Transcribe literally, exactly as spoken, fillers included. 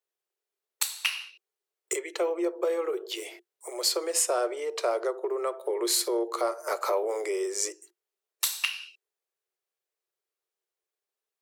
Ebitabo bya biology omusomesa abyetaaga ku lunaku olusooka akawungeezi.